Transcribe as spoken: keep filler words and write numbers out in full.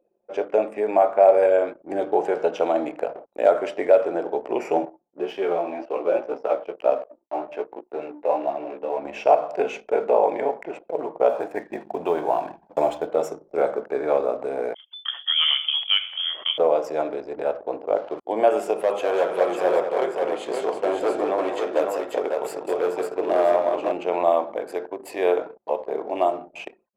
acceptăm firma care vine cu oferta cea mai mică. Ea a câștigat Energo Plus-ul, deși era în insolvență, s-a acceptat. A început în toamna anului două mii șaptesprezece, două mii optsprezece, au lucrat efectiv cu doi oameni. Am așteptat să treacă perioada de doua zi, am reziliat contractul. Urmează să facem reactualizarea proiectului și să organizăm din nou licitații care o să dureze până ajungem la execuție, poate un an și